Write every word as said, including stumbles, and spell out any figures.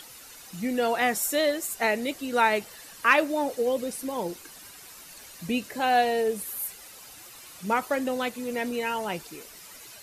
you know, as sis, at Nikki, like, I want all the smoke because my friend don't like you and that means I don't like you.